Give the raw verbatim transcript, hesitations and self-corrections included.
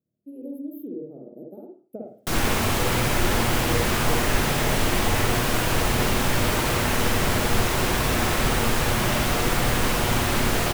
I roznosiły chorobę, tak? Tak.